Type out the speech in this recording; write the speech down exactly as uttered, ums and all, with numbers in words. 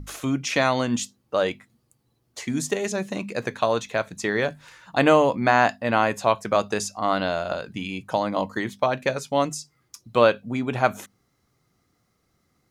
food challenge like Tuesdays, I think, at the college cafeteria. I know Matt and I talked about this on uh, the Calling All Creeps podcast once, but we would have